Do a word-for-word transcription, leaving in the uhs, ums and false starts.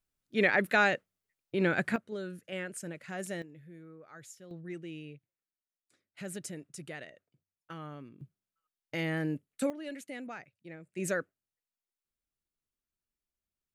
you know, I've got, you know, a couple of aunts and a cousin who are still really hesitant to get it. Um, and totally understand why. You know, these are